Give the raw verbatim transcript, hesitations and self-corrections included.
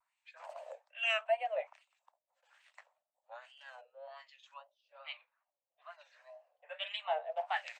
Nah, pegang gue. Mana lo anjir semua. Nih, gimana sih? Kita berlima, eh empat ya.